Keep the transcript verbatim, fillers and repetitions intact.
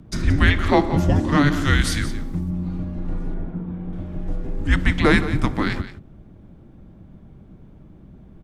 im Weltcup erfolgreich realisieren. Wir begleiten dabei.